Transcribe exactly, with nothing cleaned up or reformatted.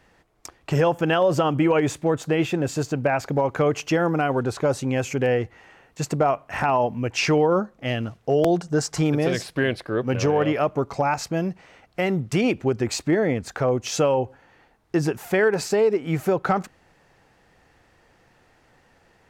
Kahil Fennell is on B Y U Sports Nation, assistant basketball coach. Jeremy and I were discussing yesterday just about how mature and old this team it's is. It's an experienced group. Majority yeah, yeah. upperclassmen and deep with experience, Coach. So is it fair to say that you feel comfortable?